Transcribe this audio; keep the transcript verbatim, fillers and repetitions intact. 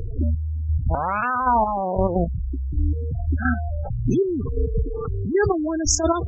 Wow! You, you're the one that set off